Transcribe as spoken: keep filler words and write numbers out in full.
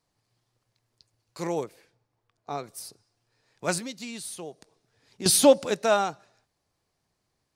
Кровь, акция. Возьмите исоп. Исоп – это